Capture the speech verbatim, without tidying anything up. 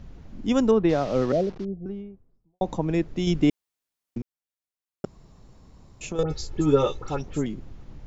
Even though they are a relatively small community, they to the country.